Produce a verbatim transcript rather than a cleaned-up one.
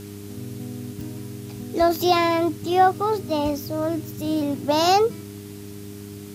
Los anteojos de sol sirven